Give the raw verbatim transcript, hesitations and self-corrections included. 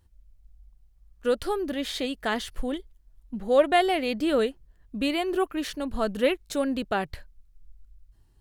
প্রথম দৃশ্যেই কাশফুল, ভোরবেলা রেডিওয় বীরেন্দ্রকৃষ্ণ ভদ্রের চণ্ডীপাঠ